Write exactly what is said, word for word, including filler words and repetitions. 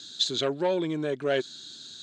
are rolling in their grave.